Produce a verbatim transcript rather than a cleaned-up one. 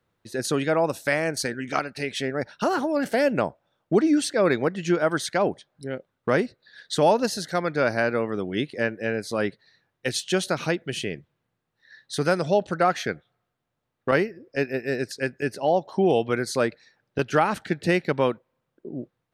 And so you got all the fans saying, you got to take Shane Wright. How the hell would a fan know? What are you scouting? What did you ever scout? Yeah. Right? So all this is coming to a head over the week, and, and it's like, it's just a hype machine. So then the whole production, right? It, it, it's it, it's all cool, but it's like the draft could take about